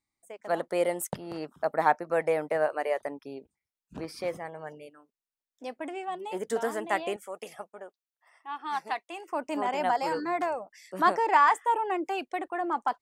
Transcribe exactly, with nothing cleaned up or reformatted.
వాళ్ళ పేరెంట్స్ కి అప్పుడు హ్యాపీ బర్త్డే ఉంటే మరి అతనికి విష్ చేశాను మరి నేను. ఎప్పుడు ఇవన్నీ? ఇది టూ థౌసండ్ థర్టీన్ ఫోర్టీన్ అప్పుడు. థర్టీన్ ఫోర్టీన్ అరే భలే ఉన్నాడు. మాకు రాజ్ తరుణ్ అంటే ఇప్పటికి కూడా మా పక్క